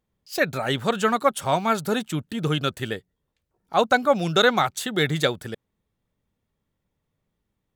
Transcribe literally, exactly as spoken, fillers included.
ସେ ଡ୍ରାଇଭର ଜଣକ ଛଅ ମାସ ଧରି ଚୁଟି ଧୋଇନଥିଲେ, ଆଉ ତାଙ୍କ ମୁଣ୍ଡରେ ମାଛି ବେଢ଼ିଯାଉଥିଲେ ।